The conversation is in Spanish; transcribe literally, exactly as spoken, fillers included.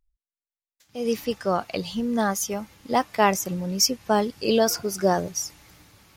Edificó el gimnasio, la cárcel municipal y los juzgados.